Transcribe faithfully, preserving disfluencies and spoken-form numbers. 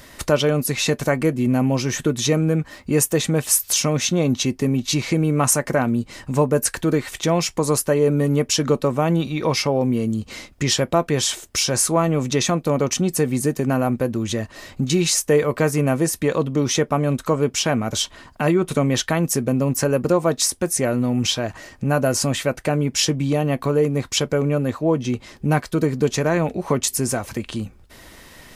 powtarzających się tragedii na Morzu Śródziemnym jesteśmy wstrząśnięci tymi cichymi masakrami, wobec których wciąż pozostajemy nieprzygotowani i oszołomieni, pisze papież w przesłaniu w dziesiątą rocznicę wizyty na Lampedusie. Dziś z tej okazji na wyspie odbył się pamiątkowy przemarsz, a jutro mieszkańcy będą celebrować specjalną mszę. Nadal są świadkami przybijania kolejnych przepełnionych łodzi, na których docierają uchodźcy z Afryki.